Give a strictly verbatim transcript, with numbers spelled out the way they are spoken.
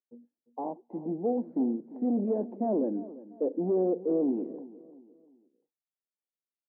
after divorcing Sylvia Callan a year earlier.